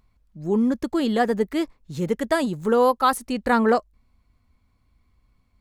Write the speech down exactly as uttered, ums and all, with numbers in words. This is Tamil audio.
ஒண்ணுத்துக்கும் இல்லாததுக்கு எதுக்குத்தான் இவ்ளோ காசு தீட்டுறாங்களோ?